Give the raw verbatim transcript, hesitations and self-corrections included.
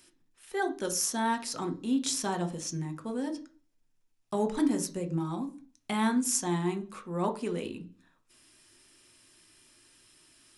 filled the sacs on each side of his neck with it, opened his big mouth, and sang croakily.